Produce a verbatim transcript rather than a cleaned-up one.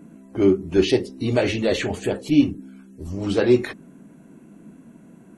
que de cette imagination fertile, vous allez